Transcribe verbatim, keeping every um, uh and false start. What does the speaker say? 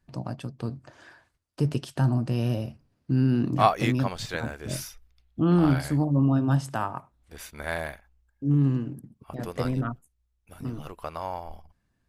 ことがちょっと出てきたので、うん、やっあ、いいてみよかもしうれかなないでって、す。うん、すはい。ごい思いました。ですね。うん、あやっと何、てみます。う何があん。るかな。